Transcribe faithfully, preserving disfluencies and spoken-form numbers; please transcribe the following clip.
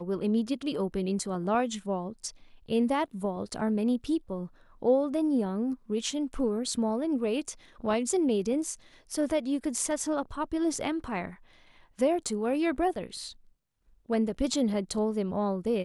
will immediately open into a large vault. In that vault are many people, old and young, rich and poor, small and great, wives and maidens, so that you could settle a populous empire. There too are your brothers." When the pigeon had told him all this,